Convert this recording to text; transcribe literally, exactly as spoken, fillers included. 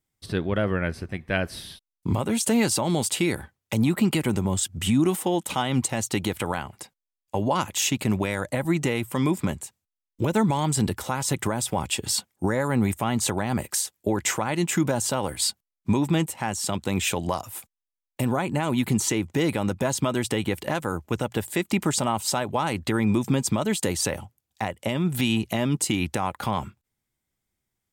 to whatever. And I just think that's... Mother's Day is almost here, and you can get her the most beautiful time-tested gift around. A watch she can wear every day from Movement. Whether mom's into classic dress watches, rare and refined ceramics, or tried and true bestsellers, Movement has something she'll love. And right now you can save big on the best Mother's Day gift ever with up to fifty percent off site-wide during Movement's Mother's Day sale at M V M T dot com.